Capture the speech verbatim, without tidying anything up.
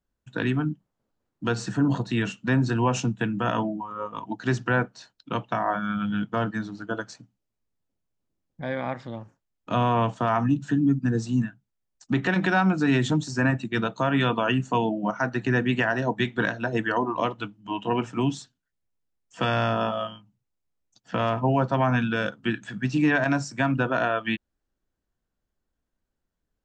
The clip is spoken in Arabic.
تقريبا. بس فيلم خطير، دينزل واشنطن بقى و... وكريس برات اللي هو بتاع جارديانز اوف ذا جالاكسي. ايوه عارفه طبعا. اه، فعاملين فيلم ابن لذينه. بيتكلم كده عامل زي شمس الزناتي كده، قرية ضعيفة وحد كده بيجي عليها وبيجبر أهلها يبيعوا له الأرض بتراب الفلوس. ف... فهو طبعا ال... ب- بتيجي بقى ناس جامدة بقى